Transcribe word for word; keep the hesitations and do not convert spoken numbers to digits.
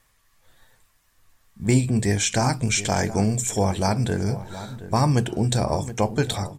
Wegen der starken Steigung vor Landl war mitunter auch Doppeltrakt